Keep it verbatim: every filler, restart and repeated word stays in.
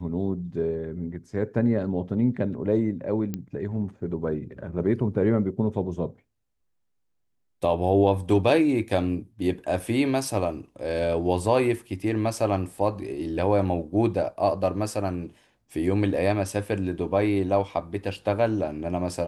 هنود آه، من جنسيات تانية. المواطنين كان قليل قوي اللي تلاقيهم في دبي، اغلبيتهم تقريبا بيكونوا في ابو ظبي. طب هو في دبي كان بيبقى فيه مثلا آه، وظايف كتير مثلا فاضي اللي هو موجودة، اقدر مثلا في يوم من الايام اسافر لدبي لو حبيت اشتغل، لان انا مثلا